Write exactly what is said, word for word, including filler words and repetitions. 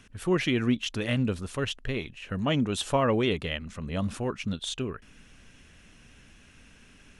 Before she had reached the end of the first page, her mind was far away again from the unfortunate story.